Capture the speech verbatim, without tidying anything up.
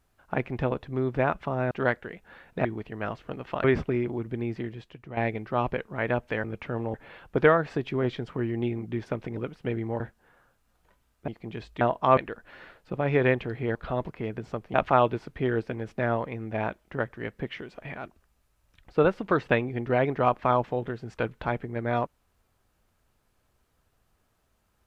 I can tell it to move that file directory. Now with your mouse from the file. Obviously, it would have been easier just to drag and drop it right up there in the terminal. But there are situations where you're needing to do something that's maybe more. You can just do now enter. So if I hit enter here, complicated than something, that file disappears and is now in that directory of pictures I had. So that's the first thing. You can drag and drop file folders instead of typing them out.